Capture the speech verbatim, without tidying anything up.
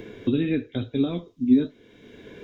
Rodriguez Castelaok gidatua.